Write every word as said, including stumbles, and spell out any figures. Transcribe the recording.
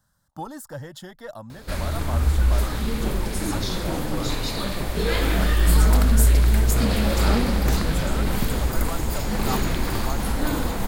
police કહે છે કે અમને તમારા પાડોશી પાસેથી